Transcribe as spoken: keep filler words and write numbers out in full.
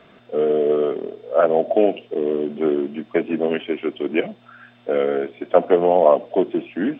euh, à l'encontre euh, de, du président Michel Chetaudière. Euh, c'est simplement un processus